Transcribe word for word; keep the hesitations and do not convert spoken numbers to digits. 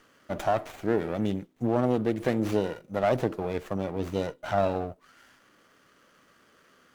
talked through. I mean, one of the big things that, that I took away from it was that how